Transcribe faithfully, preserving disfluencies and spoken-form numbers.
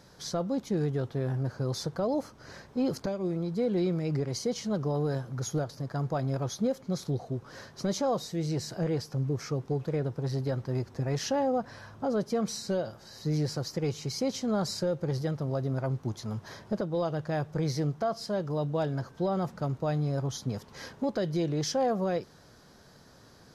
Событию ведет ее Михаил Соколов. И вторую неделю имя Игоря Сечина, главы государственной компании «Роснефть», на слуху. Сначала в связи с арестом бывшего полпреда президента Виктора Ишаева, а затем с, в связи со встречей Сечина с президентом Владимиром Путиным. Это была такая презентация глобальных планов компании «Роснефть». Вот о деле Ишаева.